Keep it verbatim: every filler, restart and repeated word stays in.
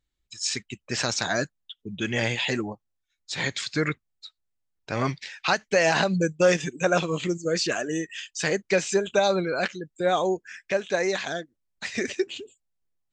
سكة تسع ساعات والدنيا هي حلوة. صحيت فطرت تمام. حتى يا عم الدايت اللي انا المفروض ماشي عليه، صحيت كسلت اعمل الاكل بتاعه، كلت اي حاجة.